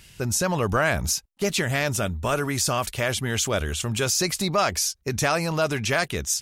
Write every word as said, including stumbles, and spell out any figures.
than similar brands. Get your hands on buttery soft cashmere sweaters from just sixty bucks, Italian leather jackets,